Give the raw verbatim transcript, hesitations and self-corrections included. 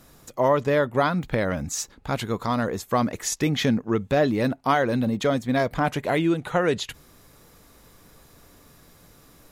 or their grandparents. Patrick O'Connor is from Extinction Rebellion Ireland and he joins me now. Patrick, are you encouraged?